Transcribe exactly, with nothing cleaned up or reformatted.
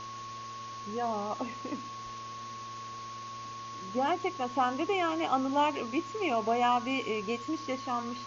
Ya gerçekten sende de yani anılar bitmiyor. Bayağı bir e, geçmiş yaşanmış